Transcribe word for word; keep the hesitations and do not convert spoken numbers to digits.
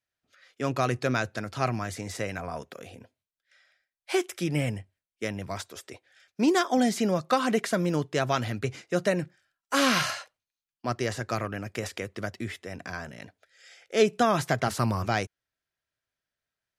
jonka oli tömäyttänyt harmaisiin seinälautoihin. Hetkinen, Jenni vastusti. Minä olen sinua kahdeksan minuuttia vanhempi, joten... Ah! Matias ja Karoliina keskeyttivät yhteen ääneen. Ei taas tätä samaa väittää.